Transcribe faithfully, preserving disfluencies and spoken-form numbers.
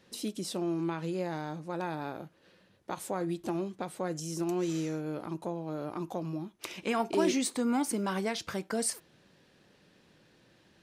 Des filles qui sont mariées à, voilà, parfois à huit ans, parfois à dix ans et euh, encore, euh, encore moins. Et en quoi, et... justement, ces mariages précoces